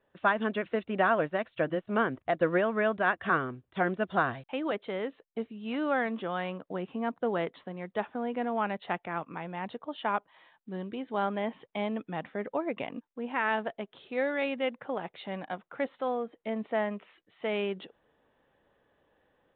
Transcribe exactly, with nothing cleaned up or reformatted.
five hundred fifty dollars extra this month at the real real dot com. Terms apply. Hey witches, if you are enjoying Waking Up the Witch, then you're definitely going to want to check out my magical shop, Moonbees Wellness in Medford, Oregon. We have a curated collection of crystals, incense, sage,